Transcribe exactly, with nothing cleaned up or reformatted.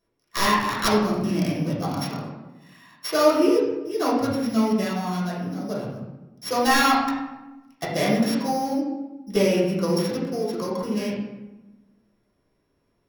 I I I was gonna be in it anyway by myself. So he, you know, puts his nose down on, I'm like, you know, whatever. So now, at the end of the school day, he goes to the pool to go clean it.